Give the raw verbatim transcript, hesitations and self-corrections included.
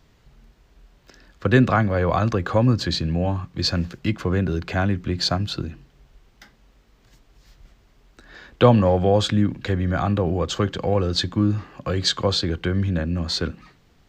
For den dreng var jo aldrig kommet til sin mor, hvis han ikke forventede et kærligt blik samtidig. Dommen over vores liv kan vi med andre ord trygt overlade til Gud, og ikke skråsikkert dømme hinanden og os selv.